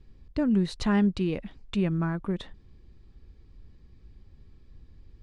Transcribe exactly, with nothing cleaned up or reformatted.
Don't lose time, dear, dear Margaret.